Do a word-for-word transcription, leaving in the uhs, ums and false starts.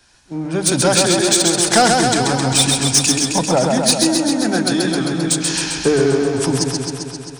Rzeczy da się jeszcze w każdej działalności ludzkiej poprawić i miejmy nadzieję, że również